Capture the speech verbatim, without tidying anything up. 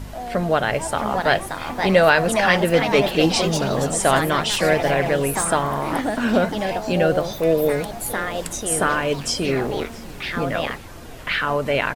from what I saw, what but, I saw. but you know, I was you know, kind I was of in vacation, vacation mode, so I'm not sure that I really saw, you know, the whole, you know, the whole side to, side to you know, how they actually